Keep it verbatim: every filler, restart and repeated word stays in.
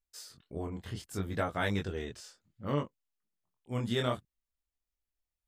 und kriegt sie wieder reingedreht. Ja? Und je nach